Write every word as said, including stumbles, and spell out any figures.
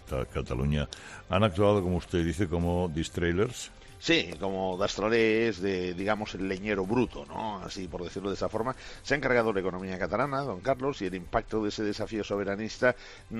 a Cataluña. Han actuado, como usted dice, como distrailers. Sí, como Dastralés, de, digamos, el leñero bruto, ¿no? Así, por decirlo de esa forma. Se ha encargado la economía catalana, don Carlos, y el impacto de ese desafío soberanista